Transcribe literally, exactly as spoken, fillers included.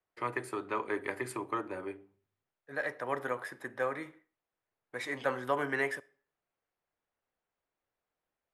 شو هتكسب الدو... هتكسب الكرة الذهبية. لا انت برضه لو كسبت الدوري، ماشي، انت مش ضامن مين هيكسب.